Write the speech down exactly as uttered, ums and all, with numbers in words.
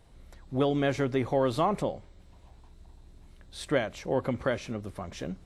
We'll measure the horizontal stretch or compression of the function.